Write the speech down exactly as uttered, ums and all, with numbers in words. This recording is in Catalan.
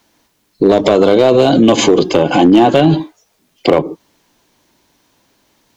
La pedregada no furta anyada, prop.